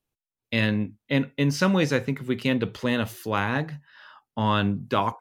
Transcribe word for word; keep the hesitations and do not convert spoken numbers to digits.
And and in some ways, I think if we can, to plant a flag on doc